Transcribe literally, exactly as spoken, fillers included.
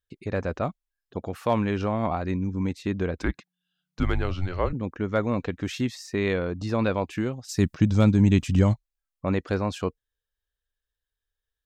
et la data. Donc, on forme les gens à des nouveaux métiers de la tech. De manière générale. Donc, le wagon, en quelques chiffres, c'est euh, dix ans d'aventure. C'est plus de vingt-deux mille étudiants. On est présent sur